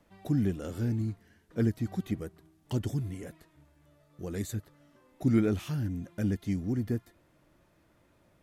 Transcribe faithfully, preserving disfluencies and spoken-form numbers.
كل الأغاني التي كتبت قد غنيت، وليست كل الألحان التي ولدت